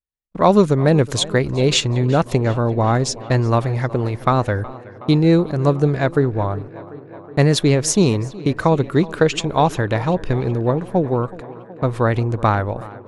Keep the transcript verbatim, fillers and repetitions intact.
But although the men of this great nation knew nothing of our wise and loving Heavenly Father, He knew and loved them every one. And as we have seen, He called a Greek Christian author to help Him in the wonderful work of writing the Bible.